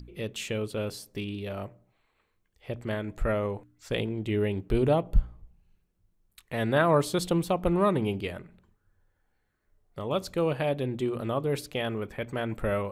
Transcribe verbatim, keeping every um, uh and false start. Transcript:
It shows us the uh, Hitman Pro thing during boot up. And now our system's up and running again. Now let's go ahead and do another scan with Hitman Pro